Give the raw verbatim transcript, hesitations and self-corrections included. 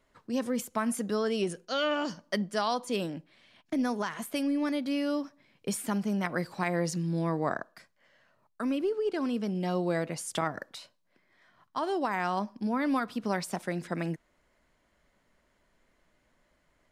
We have responsibilities, ugh, adulting. And the last thing we want to do is something that requires more work. Or maybe we don't even know where to start. All the while, more and more people are suffering from anxiety.